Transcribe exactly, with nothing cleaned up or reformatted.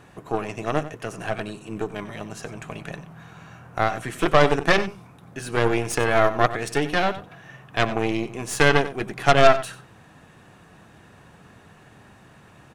record anything on it. It doesn't have any inbuilt memory on the seven twenty pen. Uh, if we flip over the pen, this is where we insert our micro S D card, and we insert it with the cutout